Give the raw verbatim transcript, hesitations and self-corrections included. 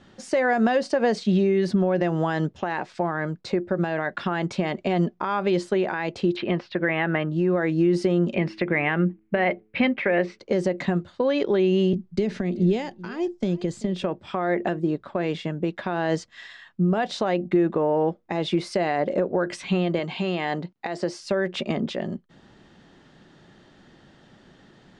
Sarah, most of us use more than one platform to promote our content. And obviously, I teach Instagram and you are using Instagram, but Pinterest is a completely different, yet I think essential part of the equation, because much like Google, as you said, it works hand in hand as a search engine.